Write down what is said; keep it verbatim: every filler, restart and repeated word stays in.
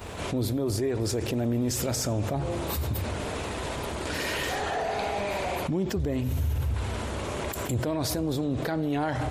com os meus erros aqui na ministração, tá? Muito bem. Então nós temos um caminhar